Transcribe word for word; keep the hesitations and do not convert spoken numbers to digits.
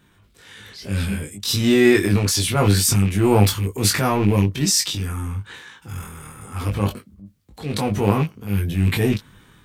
Euh, qui est donc c'est super parce que c'est un duo entre Oscar World Peace qui est un, un, un rappeur contemporain euh, du U K